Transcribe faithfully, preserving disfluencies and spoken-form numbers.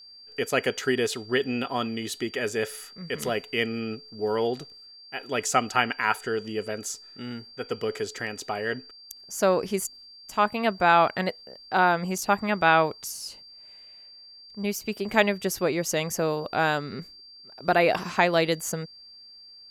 it's like a treatise written on Newspeak as if mm-hmm. it's like in world, like sometime after the events mm. that the book has transpired. So he's talking about, and it, um, he's talking about Newspeak and kind of just what you're saying. So, um, but I highlighted some